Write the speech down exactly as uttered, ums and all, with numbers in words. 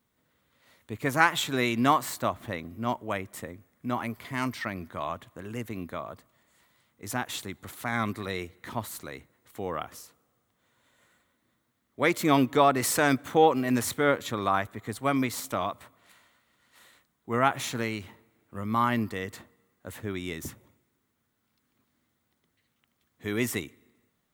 Because actually not stopping, not waiting, not encountering God, the living God, is actually profoundly costly for us. Waiting on God is so important in the spiritual life because when we stop, we're actually reminded of who he is. Who is he?